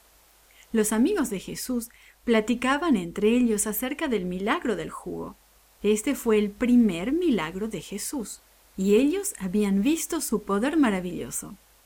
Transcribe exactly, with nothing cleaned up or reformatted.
Los amigos de Jesús platicaban entre ellos acerca del milagro del jugo. Este fue el primer milagro de Jesús, y ellos habían visto su poder maravilloso.